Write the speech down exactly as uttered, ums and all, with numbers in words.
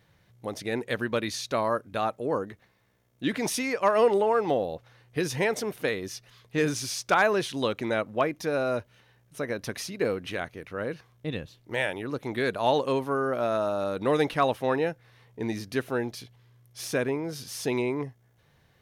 Once again, everybody star dot org. You can see our own Lorne Mole, his handsome face, his stylish look in that white, uh, it's like a tuxedo jacket, right? It is. Man, you're looking good. All over uh, Northern California in these different settings, singing.